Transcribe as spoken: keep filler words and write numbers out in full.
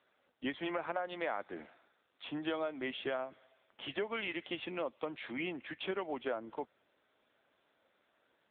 예수님을 하나님의 아들, 진정한 메시아, 기적을 일으키시는 어떤 주인, 주체로 보지 않고